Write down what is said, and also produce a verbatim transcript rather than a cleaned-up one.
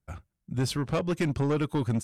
This Republican political conservative